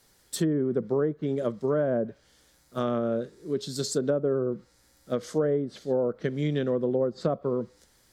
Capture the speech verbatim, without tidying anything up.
two, the breaking of bread, uh, which is just another uh, phrase for communion or the Lord's Supper.